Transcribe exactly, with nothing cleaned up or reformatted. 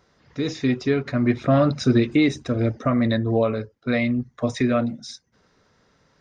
This feature can be found to the east of the prominent walled plain Posidonius.